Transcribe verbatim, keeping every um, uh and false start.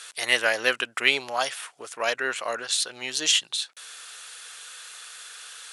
In it, I lived a dream life with writers, artists, and musicians.